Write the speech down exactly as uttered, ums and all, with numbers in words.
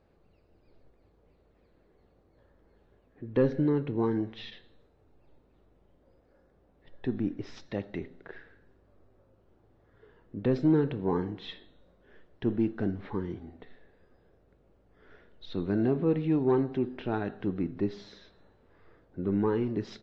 does not want to be static, does not want to be confined. So whenever you want to try to be this, the mind